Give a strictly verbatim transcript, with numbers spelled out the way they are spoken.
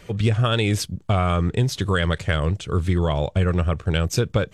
Behani's um, Instagram account, or Viral, I don't know how to pronounce it, but